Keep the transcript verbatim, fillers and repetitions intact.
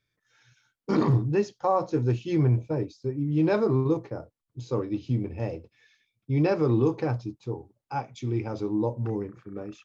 This part of the human face that you never look at, sorry, the human head, you never look at it all, actually has a lot more information.